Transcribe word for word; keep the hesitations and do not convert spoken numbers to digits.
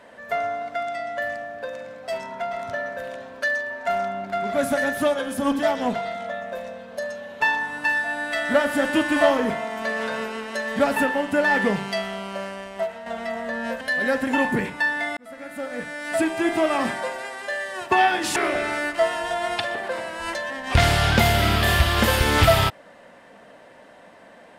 Con questa canzone vi salutiamo. Grazie a tutti voi. Grazie al Montelago. Agli altri gruppi. Questa canzone si intitola Banshee.